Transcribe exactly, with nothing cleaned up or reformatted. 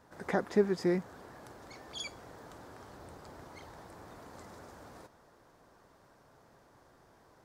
the captivity.